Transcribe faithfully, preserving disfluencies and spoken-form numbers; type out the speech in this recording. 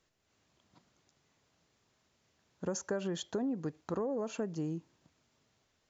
расскажи что нибудь про лошадей